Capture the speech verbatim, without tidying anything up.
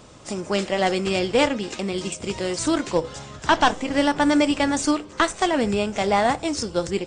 Se encuentra la avenida El Derby en el distrito de Surco, a partir de la Panamericana Sur hasta la avenida Encalada en sus dos direcciones.